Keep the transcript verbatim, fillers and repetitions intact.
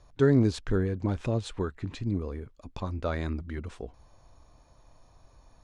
During this period, my thoughts were continually upon Diane the Beautiful.